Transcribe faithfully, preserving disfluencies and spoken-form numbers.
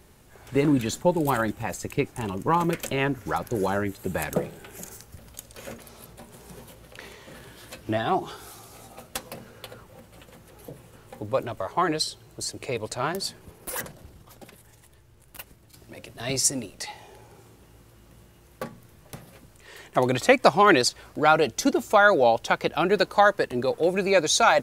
Then we just pull the wiring past the kick panel grommet and route the wiring to the battery. Now, we'll button up our harness with some cable ties. Make it nice and neat. Now we're going to take the harness, route it to the firewall, tuck it under the carpet, and go over to the other side